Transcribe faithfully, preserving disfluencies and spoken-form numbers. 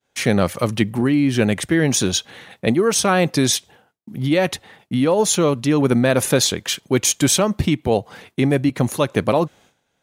of, of degrees and experiences. And you're a scientist, yet you also deal with the metaphysics, which to some people, it may be conflicted. But I'll